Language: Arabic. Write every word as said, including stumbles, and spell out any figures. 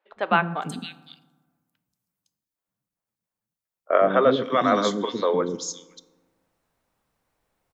تبعكم. هلا شكرا على هالفرصة.